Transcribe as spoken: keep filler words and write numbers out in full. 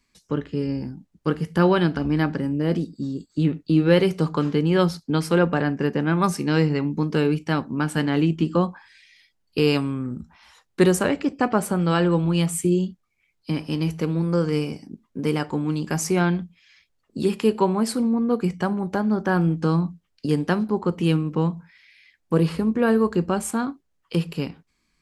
porque, porque está bueno también aprender y, y- y- y ver estos contenidos no solo para entretenernos, sino desde un punto de vista más analítico. Em, pero ¿sabés que está pasando algo muy así en, en este mundo de, de la comunicación? Y es que como es un mundo que está mutando tanto y en tan poco tiempo, por ejemplo, algo que pasa es que